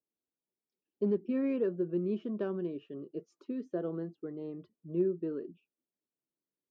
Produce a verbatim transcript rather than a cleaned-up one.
In the period of the Venetian domination its two settlements were named New Village.